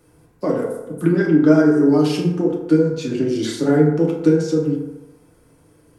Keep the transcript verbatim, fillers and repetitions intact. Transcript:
Olha, em primeiro lugar, eu acho importante registrar a importância do